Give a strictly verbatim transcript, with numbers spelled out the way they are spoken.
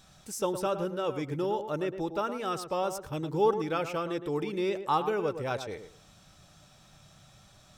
સંસાધનના વિઘ્નો અને પોતાની આસપાસ ઘનઘોર નિરાશાને તોડીને આગળ વધ્યા છે.